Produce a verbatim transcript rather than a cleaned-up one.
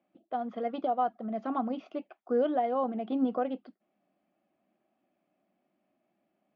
ikka on selle video vaatamine sama mõistlik kui õlle joomine kinni korgitud